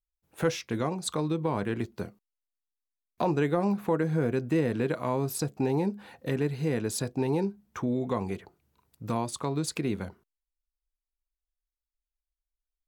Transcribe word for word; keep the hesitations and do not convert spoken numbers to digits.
Første gang skal du bare lytte. Andre gang får du høre deler av setningen eller hele setningen to ganger. Da skal du skrive.